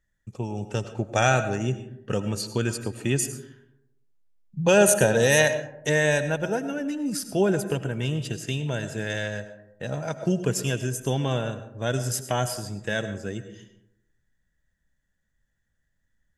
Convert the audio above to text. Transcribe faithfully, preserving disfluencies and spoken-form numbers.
Tô um tanto culpado aí por algumas escolhas que eu fiz. Mas, cara, é, é, na verdade não é nem escolhas propriamente, assim, mas é, é a culpa, assim, às vezes toma vários espaços internos aí.